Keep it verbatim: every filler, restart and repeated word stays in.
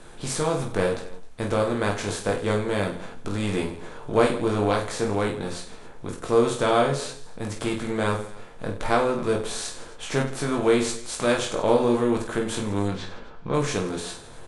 He saw the bed, and on the mattress that young man, bleeding, white with a waxen whiteness, with closed eyes and gaping mouth and pallid lips, stripped to the waist, slashed all over with crimson wounds, motionless,